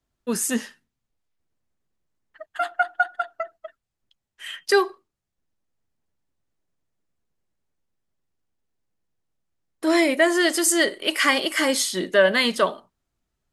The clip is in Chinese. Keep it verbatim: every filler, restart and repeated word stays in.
不是，就对，但是就是一开一开始的那一种。